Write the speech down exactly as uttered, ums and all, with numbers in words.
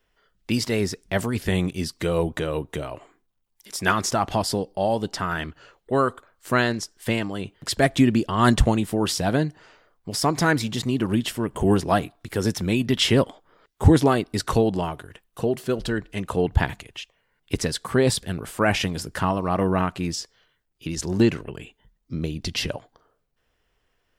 These days, everything is go, go, go. It's nonstop hustle all the time. Work, friends, family, expect you to be on twenty-four seven? Well, sometimes you just need to reach for a Coors Light because it's made to chill. Coors Light is cold lagered, cold filtered, and cold packaged. It's as crisp and refreshing as the Colorado Rockies. It is literally made to chill.